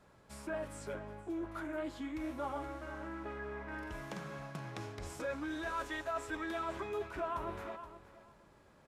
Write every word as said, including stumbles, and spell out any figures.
Все це Україна, земля діда, земля внука.